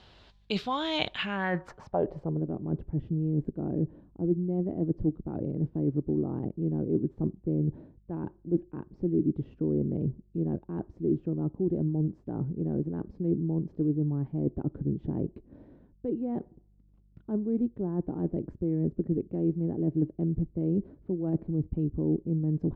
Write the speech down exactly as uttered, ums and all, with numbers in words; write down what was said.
if I had spoke to someone about my depression years ago, I would never ever talk about it in a favourable light. You know, it was something that was absolutely destroying me, you know, absolutely destroying me. I called it a monster, you know, it was an absolute monster within my head that I couldn't shake. But yet, I'm really glad that I had that experience because it gave me that level of empathy for working with people in mental